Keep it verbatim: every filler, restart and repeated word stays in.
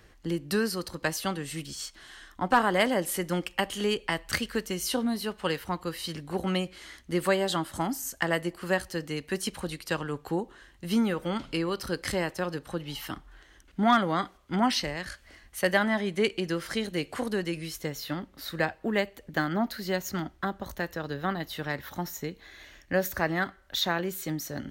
les deux autres passions de Julie. En parallèle, elle s'est donc attelée à tricoter sur mesure pour les francophiles gourmets des voyages en France, à la découverte des petits producteurs locaux, vignerons et autres créateurs de produits fins. Moins loin, moins cher, sa dernière idée est d'offrir des cours de dégustation sous la houlette d'un enthousiasmant importateur de vins naturels français, l'Australien Charlie Simpson.